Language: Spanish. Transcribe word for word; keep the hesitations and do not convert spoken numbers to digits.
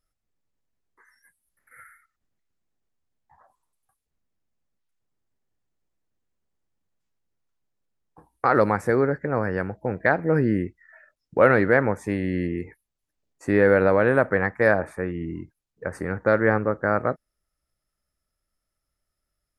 Ah, lo más seguro es que nos vayamos con Carlos y bueno, y vemos si, si de verdad vale la pena quedarse y así no estar viajando a cada rato.